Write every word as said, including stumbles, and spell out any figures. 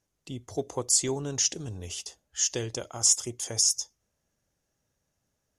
Die Proportionen stimmen nicht, stellte Astrid fest.